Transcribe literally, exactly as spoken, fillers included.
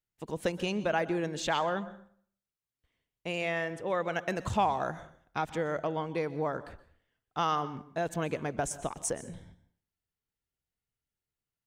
thinking, but I do it in the shower, and or when I, in the car after a long day of work. Um, that's when I get my best thoughts in.